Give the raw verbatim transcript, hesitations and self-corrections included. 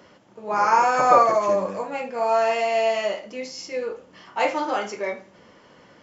Wow. Oh my god. Do you still are you following her on Instagram?